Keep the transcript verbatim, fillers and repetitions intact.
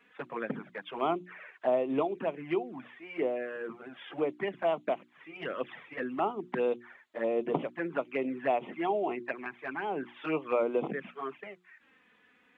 ça pour la Saskatchewan. Euh, L'Ontario aussi euh, souhaitait faire partie euh, officiellement de, euh, de certaines organisations internationales sur euh, le fait français.